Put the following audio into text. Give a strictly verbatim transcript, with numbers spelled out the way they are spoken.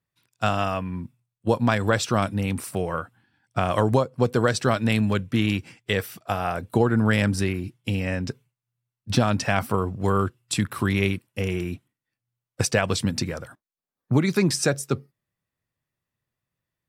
um, what my restaurant name for, uh, or what, what the restaurant name would be if uh, Gordon Ramsay and Jon Taffer were to create a establishment together. What do you think sets the